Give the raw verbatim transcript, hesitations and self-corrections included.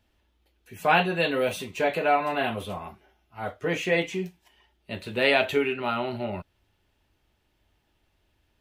If you find it interesting, check it out on Amazon. I appreciate you, and today I tooted my own horn.